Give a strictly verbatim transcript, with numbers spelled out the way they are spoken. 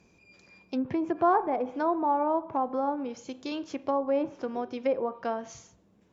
In principle there is no moral problem with seeking cheaper ways to motivate workers